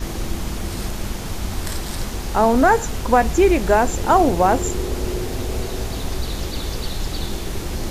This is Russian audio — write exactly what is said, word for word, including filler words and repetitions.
А у нас в квартире газ, а у вас?